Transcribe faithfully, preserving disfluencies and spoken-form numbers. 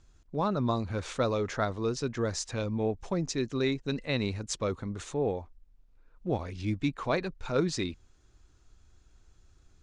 One among her fellow travellers addressed her more pointedly than any had spoken before. "Why, you be quite a posy."